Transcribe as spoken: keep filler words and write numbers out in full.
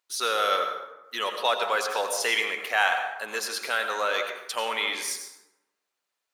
It's a, you know, a plot device called Saving the Cat, and this is kind of like Tony's